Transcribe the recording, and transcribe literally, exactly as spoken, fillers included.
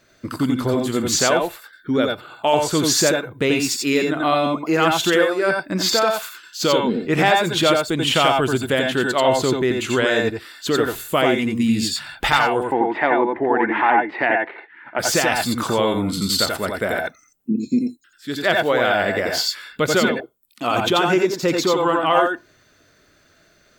including clones of himself, who have also set base in um, in Australia and stuff. So it hasn't just been Chopper's adventure, it's also been Dredd sort of fighting these powerful, teleporting, high-tech assassin clones and stuff like that. Just F Y I, I guess. But so uh, John Higgins takes over on art.